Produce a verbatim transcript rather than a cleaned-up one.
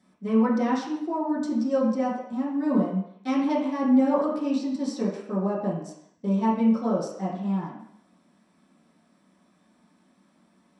They were dashing forward to deal death and ruin, and had had no occasion to search for weapons. They had been close at hand.